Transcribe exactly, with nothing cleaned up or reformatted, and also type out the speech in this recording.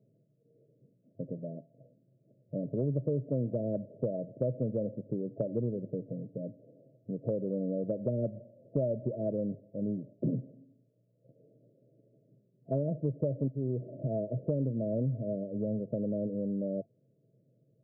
Look at that. And so this is the first thing God said, especially in Genesis two. It's quite literally the first thing he said. And recorded anyway, that God said to Adam and Eve. I asked this question to uh, a friend of mine, uh, a younger friend of mine in uh,